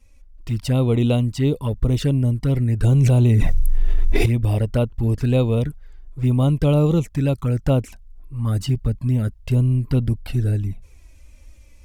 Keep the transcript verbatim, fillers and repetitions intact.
तिच्या वडिलांचे ऑपरेशननंतर निधन झाले हे भारतात पोहोचल्यावर विमानतळावरच तिला कळताच माझी पत्नी अत्यंत दुःखी झाली.